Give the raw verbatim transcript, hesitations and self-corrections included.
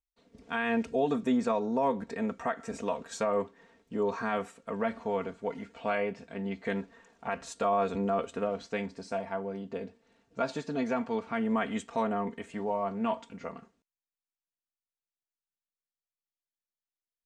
And all of these are logged in the practice log. So you'll have a record of what you've played, and you can add stars and notes to those things to say how well you did. That's just an example of how you might use Polynome if you are not a drummer.